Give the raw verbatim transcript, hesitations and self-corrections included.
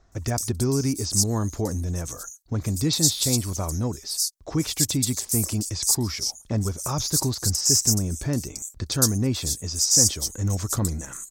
Adaptability is more important than ever. When conditions change without notice, quick strategic thinking is crucial. And with obstacles consistently impending, determination is essential in overcoming them.